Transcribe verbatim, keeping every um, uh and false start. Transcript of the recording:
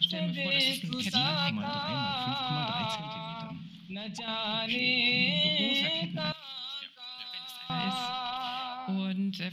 Stellen wir vor, das ist ein Kettenanhänger, drei mal fünf Komma drei Zentimeter. Okay. Ein großer Kettenanhänger. Ja. Ja. Und äh,